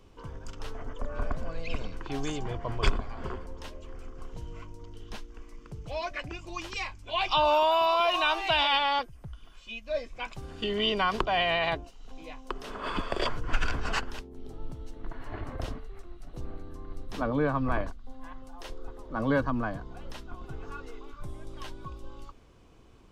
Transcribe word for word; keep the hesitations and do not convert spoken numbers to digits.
พี่วี่มือปลาหมึกโอ้ยกัดมือกูเหี้ยโอ้ยโอ้ยน้ำแตกฉีดด้วยสักพี่วี่น้ำแตกหลังเรือทำไรอ่ะหลังเรือทำไรอ่ะ